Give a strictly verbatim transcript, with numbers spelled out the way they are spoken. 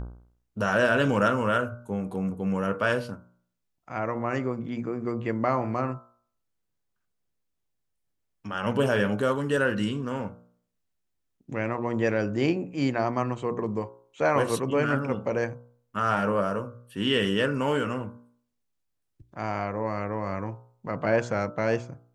Dale, dale, moral, moral, con, con, con moral para esa. Aaron, mano, ¿y con, y con, y con quién vamos, mano? Mano, pues habíamos quedado con Geraldine, ¿no? Bueno, con Geraldine y nada más nosotros dos. O sea, Pues nosotros sí, dos y nuestras mano. parejas. Aro, aro. Sí, ella es el novio, ¿no? Aro, aro, aro. Va para esa, para esa.